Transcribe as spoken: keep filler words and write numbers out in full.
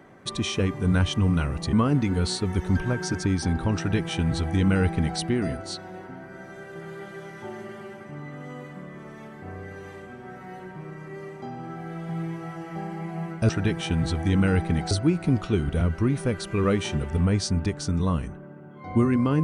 to shape the national narrative, reminding us of the complexities and contradictions of the American experience. As contradictions of the American experience. As we conclude our brief exploration of the Mason-Dixon line, we're reminded